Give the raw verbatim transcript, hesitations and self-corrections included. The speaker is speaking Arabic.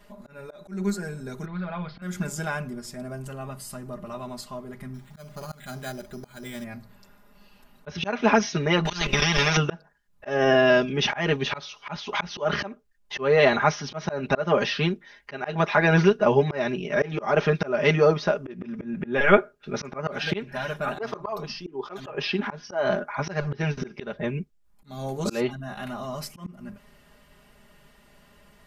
انا لا، كل جزء كل جزء بلعبه، بس انا مش منزلها عندي، بس يعني بنزل العبها في السايبر، بلعبها مع اصحابي، لكن انا بصراحه مش عندي على اللابتوب حاليا يعني. بس مش عارف ليه حاسس ان هي الجزء الجديد اللي نزل ده، آه مش عارف، مش حاسه حاسه حاسه ارخم شويه يعني. حاسس مثلا تلاتة وعشرين كان اجمد حاجه نزلت، او هم يعني عليوا، عارف انت، لا عليوا قوي بسبب بال- بال- باللعبه في مثلا عارف تلاتة وعشرين. انت عارف بعد انا كده في اربعة وعشرين و25 حاسه حاسه كانت بتنزل كده، فاهمني ما هو ولا بص، ايه؟ انا انا آه اصلا انا